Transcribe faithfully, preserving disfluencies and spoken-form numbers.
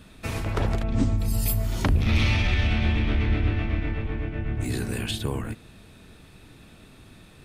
These are their story.